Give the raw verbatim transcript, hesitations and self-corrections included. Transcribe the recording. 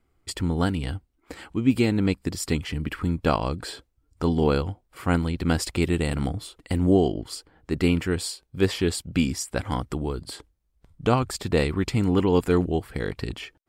to millennia, we began to make the distinction between dogs, the loyal, friendly, domesticated animals, and wolves, the dangerous, vicious beasts that haunt the woods. Dogs today retain little of their wolf heritage,